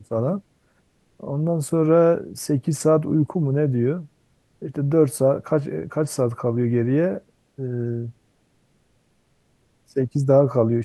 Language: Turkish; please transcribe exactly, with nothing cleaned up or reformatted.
falan. Ondan sonra sekiz saat uyku mu ne diyor? İşte dört saat kaç kaç saat kalıyor geriye? Ee, sekiz daha kalıyor.